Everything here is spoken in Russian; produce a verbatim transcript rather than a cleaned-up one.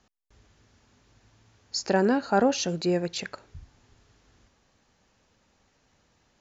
страна хороших девочек